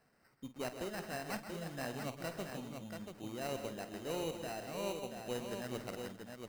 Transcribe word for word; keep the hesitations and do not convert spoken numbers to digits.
y que apenas además tienen algunos casos con, con cuidado con la pelota, ¿no? Como pueden tener los argentinos.